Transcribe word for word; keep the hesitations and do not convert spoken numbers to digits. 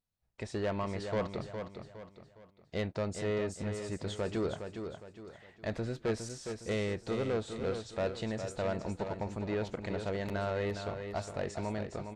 que se llama Miss Fortune. Entonces necesito su ayuda. Entonces pues eh, todos los, los espadachines estaban un poco confundidos porque no sabían nada de eso hasta ese momento.